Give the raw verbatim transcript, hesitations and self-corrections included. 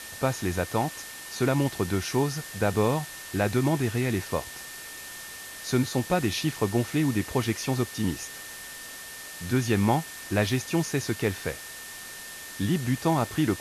passent les attentes, cela montre deux choses. D'abord, la demande est réelle et forte. Ce ne sont pas des chiffres gonflés ou des projections optimistes. Deuxièmement, la gestion sait ce qu'elle fait. Libre du Temps a pris le